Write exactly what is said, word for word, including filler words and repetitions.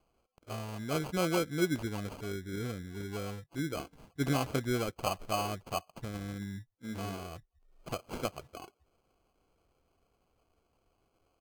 Um, let us know what movies you want us to do, and we'll uh, do that. We can also do like top five, top ten, uh, stuff like that.